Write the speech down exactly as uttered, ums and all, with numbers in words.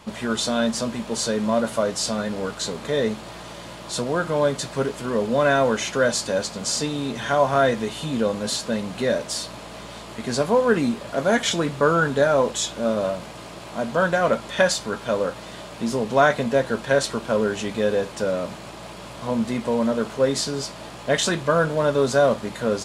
pure sine. Some people say modified sine works okay. So we're going to put it through a one hour stress test and see how high the heat on this thing gets. Because I've already, I've actually burned out, uh, I burned out a pest repeller. These little Black and Decker pest repellers you get at uh, Home Depot and other places. I actually burned one of those out because